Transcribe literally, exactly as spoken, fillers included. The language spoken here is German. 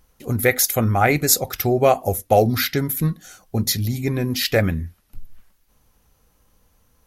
und wächst von Mai bis Oktober auf Baumstümpfen und liegenden Stämmen.